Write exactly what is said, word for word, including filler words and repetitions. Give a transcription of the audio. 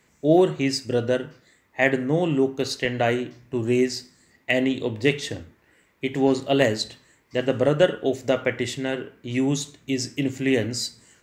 or his brother had no locus standi to raise any objection. It was alleged that the brother of the petitioner used his influence